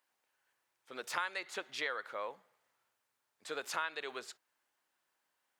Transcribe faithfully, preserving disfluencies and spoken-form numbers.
From the time they took Jericho until the time that it was